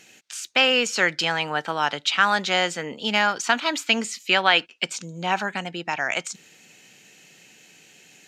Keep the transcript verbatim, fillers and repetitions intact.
space or dealing with a lot of challenges. And, you know, sometimes things feel like it's never going to be better. It's